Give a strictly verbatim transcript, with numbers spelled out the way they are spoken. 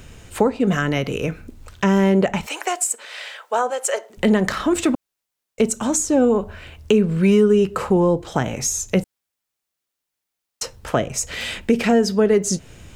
for humanity. And I think that's, while that's a, an uncomfortable, it's also a really cool place. It's a place because what it's